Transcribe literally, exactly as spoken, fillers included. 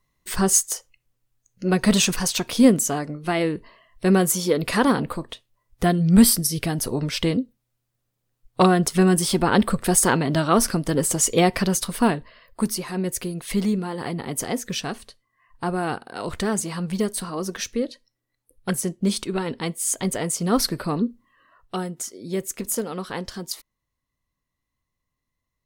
fast, man könnte schon fast schockierend sagen, weil, wenn man sich ihren Kader anguckt, dann müssen sie ganz oben stehen. Und wenn man sich aber anguckt, was da am Ende rauskommt, dann ist das eher katastrophal. Gut, sie haben jetzt gegen Philly mal eine eins eins geschafft, aber auch da, sie haben wieder zu Hause gespielt und sind nicht über ein eins eins hinausgekommen. Und jetzt gibt's dann auch noch einen Transfer.